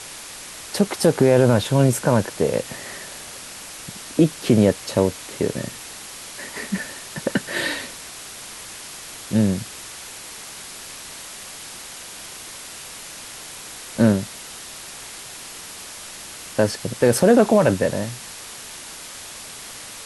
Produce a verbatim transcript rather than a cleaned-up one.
ちょくちょくやるのは性につかなくて、一気にやっちゃおうっていうね。うん。うん。確かに。だからそれが困るんだよね。